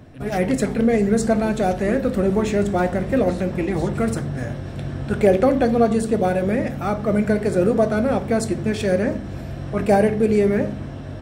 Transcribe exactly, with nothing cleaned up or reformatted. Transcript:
IT sector में invest करना चाहते हैं तो थोड़े बहुत शेयर्स बाय करके लॉन्ग टर्म के लिए होल्ड कर सकते हैं। तो केल्ट्रॉन टेक्नोलॉजीज़ के बारे में आप कमेंट करके ज़रूर बताना आपके पास कितने शेयर हैं और क्या रेट पे लिए हुए हैं।